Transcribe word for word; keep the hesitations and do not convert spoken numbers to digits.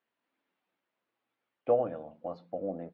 Doyle was born in